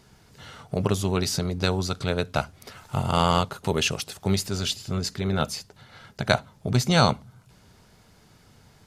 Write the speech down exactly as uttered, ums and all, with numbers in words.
Образували са ми дело за клевета. А, какво беше още? В Комисията за защита на дискриминацията. Така, обяснявам.